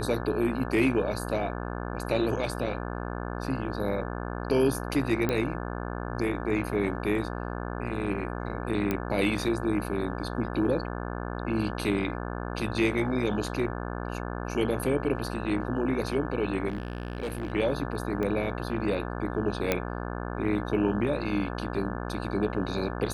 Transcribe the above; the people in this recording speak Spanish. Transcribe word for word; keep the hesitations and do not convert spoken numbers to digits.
exacto. Y te digo, hasta, hasta, lo, hasta, sí, o sea, todos que lleguen ahí de, de diferentes eh, eh, países, de diferentes culturas, y que, que lleguen, digamos que suena feo, pero pues que lleguen como obligación, pero lleguen refugiados y pues tengan la posibilidad de conocer eh, Colombia y quiten, se quiten de pronto esa perspectiva